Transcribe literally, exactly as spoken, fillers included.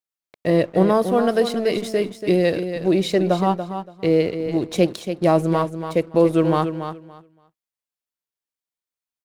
Eee, ondan sonra da şimdi, işte, eee, bu işin daha, eee, bu çek yazma, çek bozdurma